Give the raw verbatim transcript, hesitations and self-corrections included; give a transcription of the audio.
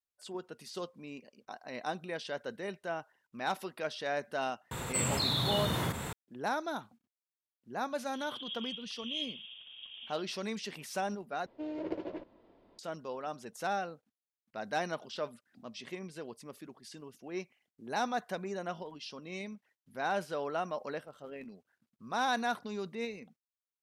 עצרו את הטיסות מאנגליה שהיה את הדלטה, מאפריקה שהיה את האומיקרון. למה? למה זה אנחנו תמיד ראשונים? הראשונים שחיסנו ועד חיסן בעולם זה צה"ל, ועדיין אנחנו עכשיו ממשיכים עם זה, רוצים אפילו חיסון רפואי. למה תמיד אנחנו הראשונים ואז העולם הולך אחרינו? מה אנחנו יודעים?